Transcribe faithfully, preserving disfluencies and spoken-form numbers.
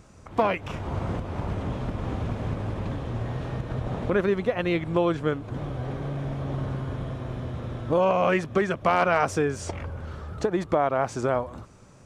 Bike. Wonder if he'll even get any acknowledgement. Oh, he's, he's a badasses. Check these badasses out.